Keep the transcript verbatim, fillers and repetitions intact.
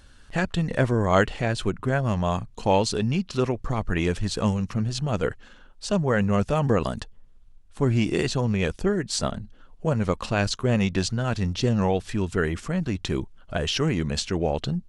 Captain Everard has what Grandmamma calls a neat little property of his own from his mother, somewhere in Northumberland. For he is only a third son, one of a class Granny does not in general feel very friendly to, I assure you, Mister Walton.